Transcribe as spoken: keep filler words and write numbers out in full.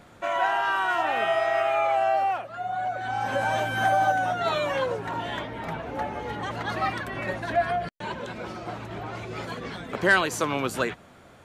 Apparently someone was late.